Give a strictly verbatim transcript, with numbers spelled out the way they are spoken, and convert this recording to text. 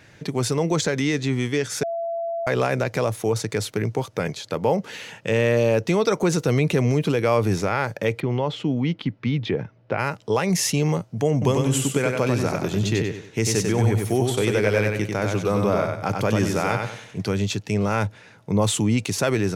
que você não gostaria de viver sem... Vai lá e dá aquela força que é super importante, tá bom? É, tem outra coisa também que é muito legal avisar, é que o nosso Wikipedia tá lá em cima, bombando e super, super atualizado. atualizado. A gente, a gente recebeu um reforço aí da galera que tá ajudando a atualizar. Então a gente tem lá o nosso wiki, sabe, Elisa?